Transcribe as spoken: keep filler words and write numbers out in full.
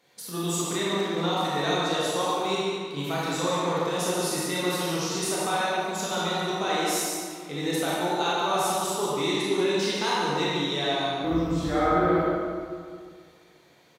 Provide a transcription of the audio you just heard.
Do Supremo Tribunal Federal de Dias Toffoli, que enfatizou a importância dos sistemas de justiça para o funcionamento do país. Ele destacou a atuação dos poderes durante a pandemia. O judiciário